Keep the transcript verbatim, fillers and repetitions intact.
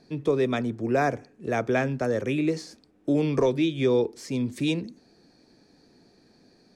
de manipular la planta de riles, un rodillo sin fin